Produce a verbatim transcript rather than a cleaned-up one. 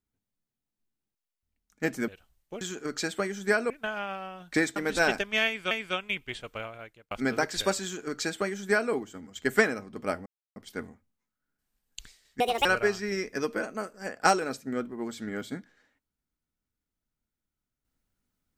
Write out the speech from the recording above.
Έτσι δεν... Ξέρεις πάγιο στους διάλογους. Να... Ξέρεις και μετά... Βρίσκεται μια ειδονή πίσω από αυτό. Μετά ξέρεις πάγιο στους διάλογους όμως. Και φαίνεται αυτό το πράγμα, πιστεύω. Εδώ πέρα παίζει... Εδώ πέρα, να, άλλο ένα στιγμιότυπο που έχω σημειώσει.